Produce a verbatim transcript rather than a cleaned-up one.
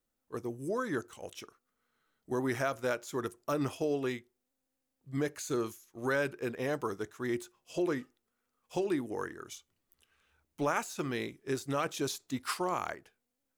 or the warrior culture, where we have that sort of unholy mix of red and amber that creates holy, holy warriors. Blasphemy is not just decried,